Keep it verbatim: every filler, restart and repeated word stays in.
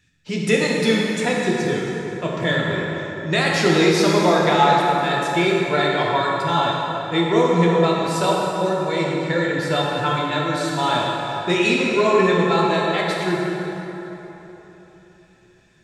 He didn't do tentative, apparently. Naturally, some of our guys from Nats gave Greg a hard time. They wrote him about the self-important way he carried himself and how he never smiled. They even wrote him about that extra